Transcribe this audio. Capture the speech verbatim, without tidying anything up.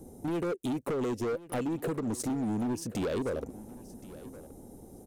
പിന്നീട് ഈ കോളേജ് അലിഗഡ് മുസ്ലിം യൂണിവേഴ്സിറ്റിയായി വളർന്നു.